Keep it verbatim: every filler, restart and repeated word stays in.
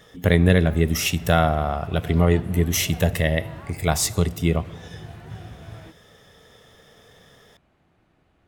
prendere la via d'uscita, la prima via d'uscita, che è il classico ritiro.